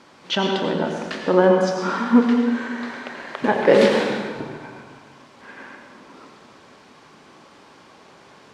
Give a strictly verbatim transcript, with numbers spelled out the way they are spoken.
jump toward us, the lens. Not good.